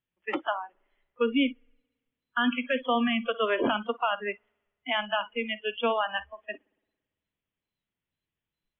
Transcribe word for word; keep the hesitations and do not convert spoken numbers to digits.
confessare. Così anche questo momento dove il Santo Padre è andato in Mezzogiovane a confessare